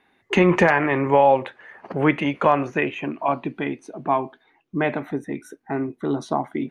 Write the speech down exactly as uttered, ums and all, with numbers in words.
King Tan involved witty conversation or debates about metaphysics and philosophy.